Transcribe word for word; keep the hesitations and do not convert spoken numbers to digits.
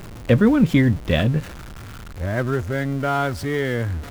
everyone here dead? Everything dies here.